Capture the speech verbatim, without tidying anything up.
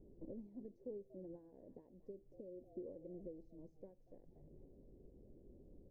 don't really have a choice in the matter. That dictates the organizational structure.